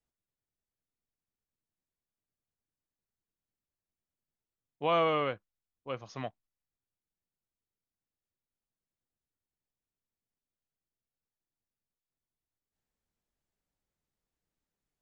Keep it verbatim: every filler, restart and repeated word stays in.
Ouais, ouais, ouais. Ouais, forcément.